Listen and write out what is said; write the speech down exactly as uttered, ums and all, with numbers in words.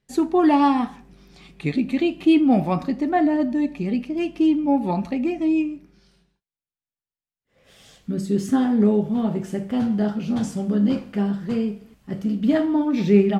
Soupe au lard. Kirikiriki, mon ventre était malade. Kirikiriki, mon ventre est guéri. Monsieur Saint-Laurent, avec sa canne d'argent, son bonnet carré, a-t-il bien mangé là?